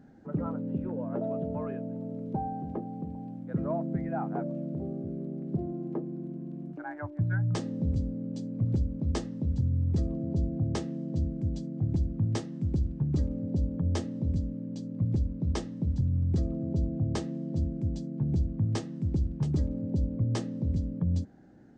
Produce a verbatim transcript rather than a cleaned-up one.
To be honest, you are. That's what's worrying me. Get it all figured out, haven't you? Can I help you, sir?